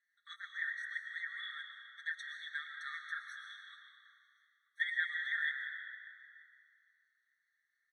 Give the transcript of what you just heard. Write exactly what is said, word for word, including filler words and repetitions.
other lyrics, like later on, when they're talking about Doctor Claw, they have a lyric.